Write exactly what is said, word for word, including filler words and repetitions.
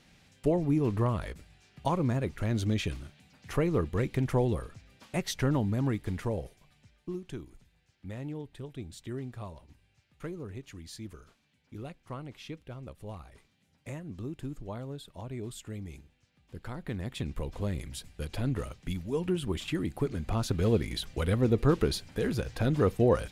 four-wheel drive, automatic transmission, trailer brake controller, external memory control, Bluetooth, manual tilting steering column, trailer hitch receiver, electronic shift on the fly, and Bluetooth wireless audio streaming. The Car Connection proclaims, the Tundra bewilders with sheer equipment possibilities. Whatever the purpose, there's a Tundra for it.